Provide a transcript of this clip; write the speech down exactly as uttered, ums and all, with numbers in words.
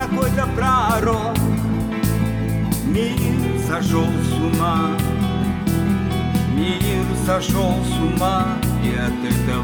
coisa raro mir сошел с ума, мир сошел с ума, и от этого